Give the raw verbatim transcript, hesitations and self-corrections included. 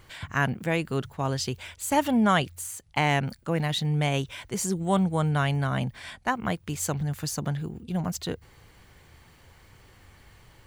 and very good quality. Seven nights um, going out in May. This is one one nine nine. That might be something for someone who, you know, wants to